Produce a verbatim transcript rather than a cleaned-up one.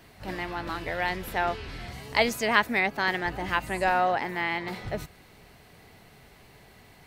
and then one longer run. So I just did a half marathon a month and a half ago, and then